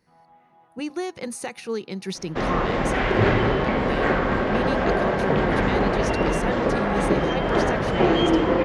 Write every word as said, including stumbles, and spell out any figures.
We live in sexually interesting times, meaning a culture which manages to be simultaneously hypersexualized